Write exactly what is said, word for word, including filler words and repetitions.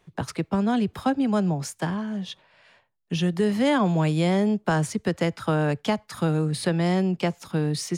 Parce que pendant les premiers mois de mon stage, je devais en moyenne passer peut-être quatre semaines, quatre, six